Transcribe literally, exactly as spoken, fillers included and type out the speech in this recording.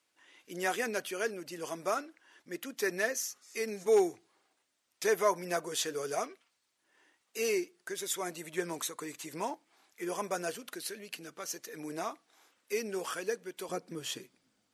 Il n'y a rien de naturel, nous dit le Ramban, mais tout est nes, enbo, teva ou minago shel olam, et que ce soit individuellement, que ce soit collectivement, et le Ramban ajoute que celui qui n'a pas cette émouna est no chelek betorat Moshe.